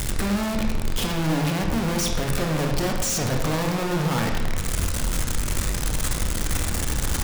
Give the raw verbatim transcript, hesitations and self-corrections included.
God, can you hear the whisper from the depths of a glowing heart?